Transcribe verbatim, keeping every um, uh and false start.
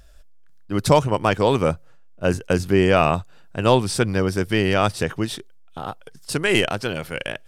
they were talking about Michael Oliver as as V A R, and all of a sudden there was a V A R check, which uh, to me, I don't know if it,